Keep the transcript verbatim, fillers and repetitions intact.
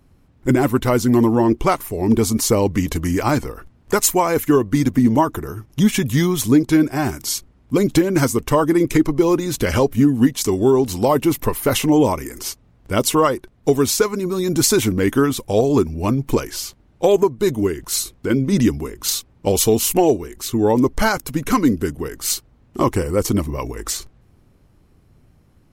And advertising on the wrong platform doesn't sell B two B either. That's why if you're a B two B marketer, you should use LinkedIn Ads. LinkedIn has the targeting capabilities to help you reach the world's largest professional audience. That's right, over seventy million decision makers all in one place. All the big wigs, then medium wigs, also small wigs who are on the path to becoming big wigs. Okay, that's enough about wigs.